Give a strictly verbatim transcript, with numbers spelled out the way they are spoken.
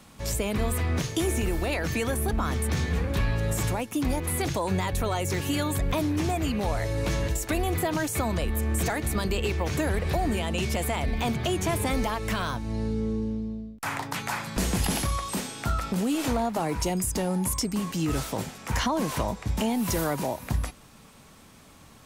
Sandals, easy to wear Fila slip-ons. Striking yet simple naturalizer heels, and many more. Spring and Summer Soulmates starts Monday, April third, only on H S N and H S N dot com. We love our gemstones to be beautiful, colorful, and durable.